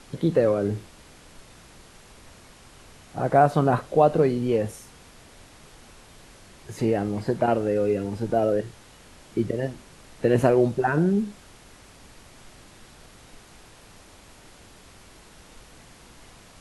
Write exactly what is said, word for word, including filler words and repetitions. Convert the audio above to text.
Quita igual. Acá son las cuatro y diez. Sí, almorcé tarde hoy, almorcé tarde. ¿Y tenés, tenés algún plan?